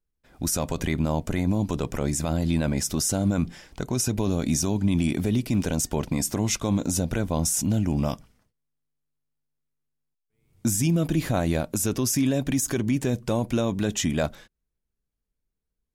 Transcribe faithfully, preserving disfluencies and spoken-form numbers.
Vso potrebno opremo bodo proizvajali na mestu samem, tako se bodo izognili velikim transportnim stroškom za prevoz na Luno. Zima prihaja, zato si le priskrbite topla oblačila.